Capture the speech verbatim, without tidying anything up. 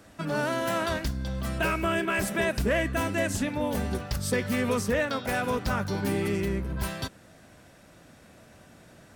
Mãe, da mãe mais perfeita desse mundo, sei que você não quer voltar comigo.